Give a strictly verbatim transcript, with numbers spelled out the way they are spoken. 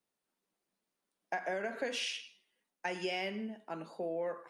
A oireachais, a dhéan an chóir